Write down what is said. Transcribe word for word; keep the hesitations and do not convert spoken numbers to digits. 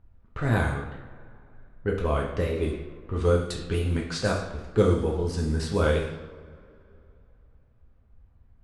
"Proud," replied Davy, provoked at being mixed up with Gobobbles in this way.